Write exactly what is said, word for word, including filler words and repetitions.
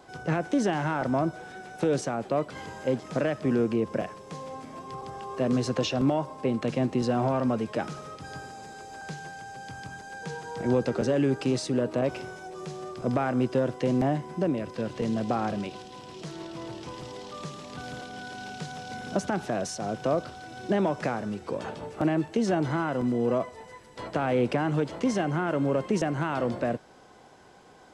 Tehát tizenhárman felszálltak egy repülőgépre. Természetesen ma, pénteken tizenharmadikán. Meg voltak az előkészületek, ha bármi történne, de miért történne bármi? Aztán felszálltak, nem akármikor, hanem tizenhárom óra tájékán, hogy tizenhárom óra tizenhárom perc